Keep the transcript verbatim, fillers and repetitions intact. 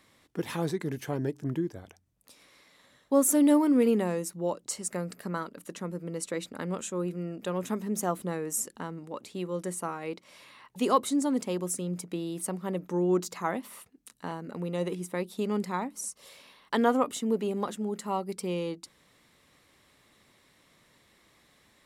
But how is it going to try and make them do that? Well, so no one really knows what is going to come out of the Trump administration. I'm not sure even Donald Trump himself knows um, what he will decide. The options on the table seem to be some kind of broad tariff, um, and we know that he's very keen on tariffs. Another option would be a much more targeted